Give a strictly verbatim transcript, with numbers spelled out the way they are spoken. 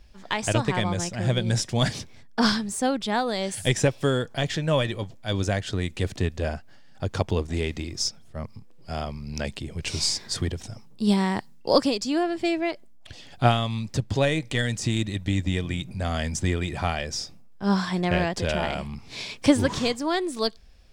I, still I don't think have I missed. I haven't missed one. Oh, I'm so jealous. Except for actually, no, I I was actually gifted uh, a couple of the A Ds from um, Nike, which was sweet of them. Yeah. Okay. Do you have a favorite? Um, to play, guaranteed, it'd be the Elite Nines, the Elite Highs. Oh, I never got to try. Because um, the kids ones look